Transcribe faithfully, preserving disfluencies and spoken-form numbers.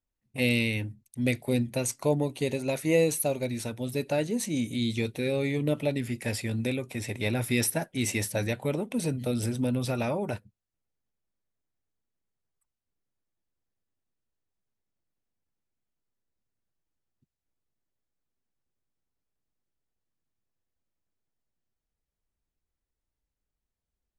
Eh, me cuentas cómo quieres la fiesta, organizamos detalles y, y yo te doy una planificación de lo que sería la fiesta y si estás de acuerdo, pues entonces manos a la obra.